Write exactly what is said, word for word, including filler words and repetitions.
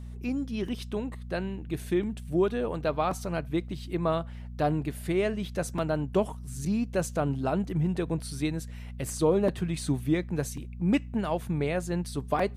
in die Richtung dann gefilmt wurde und da war es dann halt wirklich immer dann gefährlich, dass man dann doch sieht, dass dann Land im Hintergrund zu sehen ist. Es soll natürlich so wirken, dass sie mitten auf dem Meer sind, so weit